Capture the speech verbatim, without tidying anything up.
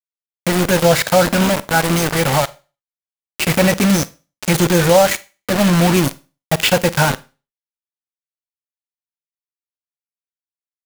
খেজুরের রস খাওয়ার জন্য গাড়ি নিয়ে বের হয়। সেখানে তিনি খেজুরের রস এবং মুড়ি একসাথে খান।